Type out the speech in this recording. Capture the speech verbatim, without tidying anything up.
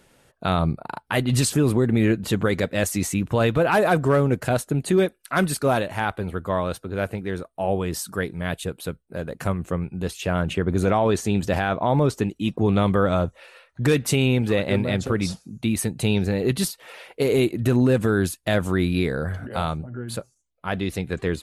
Um, I, it just feels weird to me to, to break up S E C play, but I, I've grown accustomed to it. I'm just glad it happens regardless, because I think there's always great matchups of, uh, that come from this challenge here, because it always seems to have almost an equal number of good teams and, and, and pretty decent teams. And it just, it, it delivers every year. Yeah, um, agreed. So I do think that there's